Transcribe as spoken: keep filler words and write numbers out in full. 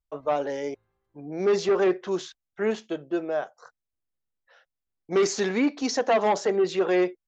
va les mesurer tous plus de deux mètres. Mais celui qui s'est avancé mesurer